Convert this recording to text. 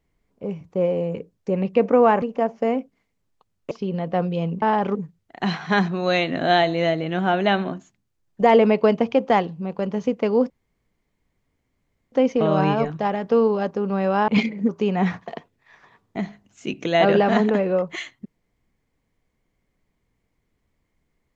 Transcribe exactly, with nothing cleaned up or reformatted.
Este, tienes que probar el café, cocina también. Ah, Ru- Ajá, bueno, dale, dale, nos hablamos. Dale, me cuentas qué tal, me cuentas si te gusta y si lo vas a Obvio. adoptar a tu, a tu nueva rutina. Sí, claro. Hablamos luego.